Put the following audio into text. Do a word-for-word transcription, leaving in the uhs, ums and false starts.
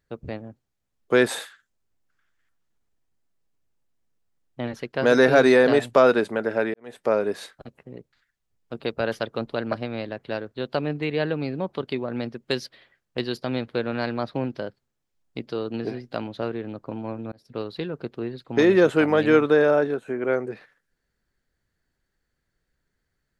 qué pena. Pues En ese me caso, ¿qué alejaría de mis opta? padres, me alejaría de mis padres. Ok, ok, para estar con tu alma gemela, claro. Yo también diría lo mismo porque igualmente, pues, ellos también fueron almas juntas y todos Sí, necesitamos abrirnos como nuestro, sí, lo que tú dices, como sí, ya nuestro soy mayor camino. de edad, ya soy grande.